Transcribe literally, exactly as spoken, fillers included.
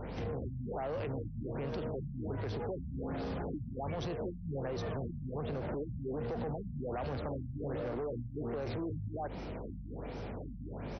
en movimientos por el presupuesto. Hablamos esto como la discusión que nos puede un poco más y hablamos esta mañana de la